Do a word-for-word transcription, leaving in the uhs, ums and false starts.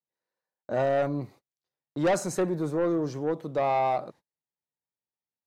Um, ja sam sebi dozvolio u životu da